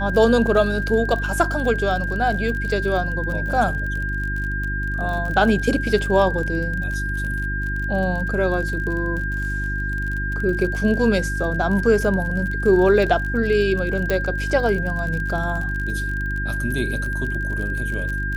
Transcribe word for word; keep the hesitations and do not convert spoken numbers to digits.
아, 너는 그러면 도우가 바삭한 걸 좋아하는구나. 뉴욕 피자 좋아하는 거 보니까. 어, 맞아, 맞아. 어, 나는 이태리 피자 좋아하거든. 아, 진짜? 어, 그래가지고 그게 궁금했어. 남부에서 먹는 피- 그 원래 나폴리 뭐 이런 데가 피자가 유명하니까. 그치? 아 근데 약간 그것도 고려를 해줘야 돼.